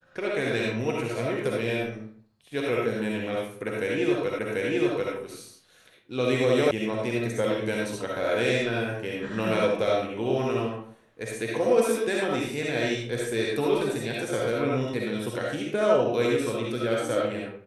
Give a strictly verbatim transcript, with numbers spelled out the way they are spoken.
Creo que de muchos, a mí también, yo creo que es mi animal preferido, pero preferido, pero pues lo digo yo, que no tiene que estar limpiando su caja de arena, que no le ha adoptado ninguno. Este, ¿cómo es el tema de higiene ahí? Este, ¿tú los enseñaste a hacerlo en, un- en su cajita o ellos solitos ya sabían?